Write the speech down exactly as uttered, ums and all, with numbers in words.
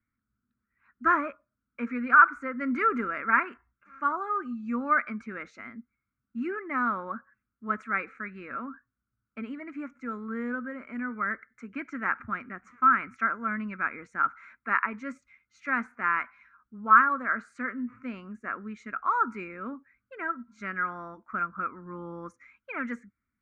But if you're the opposite, then do do it, right? Follow your intuition. You know what's right for you. And even if you have to do a little bit of inner work to get to that point, that's fine. Start learning about yourself. But I just stress that while there are certain things that we should all do, you know, general quote unquote rules, you know, just